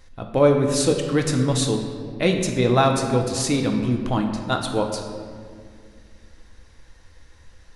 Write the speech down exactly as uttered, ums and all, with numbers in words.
A boy with such grit and muscle ain't to be allowed to go to seed on Blue Point, that's what.